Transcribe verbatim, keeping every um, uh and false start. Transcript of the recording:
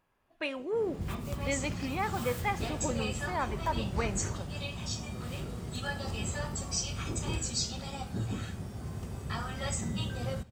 Pérou, les écuyères détestent renoncer à l'état de goinfre.